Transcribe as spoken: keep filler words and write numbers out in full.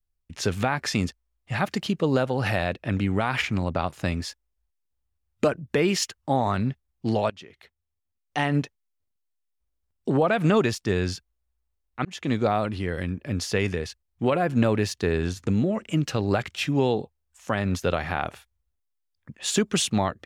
of vaccines, you have to keep a level head and be rational about things, but based on logic. And what I've noticed is, I'm just going to go out here and, and say this. What I've noticed is the more intellectual friends that I have, super smart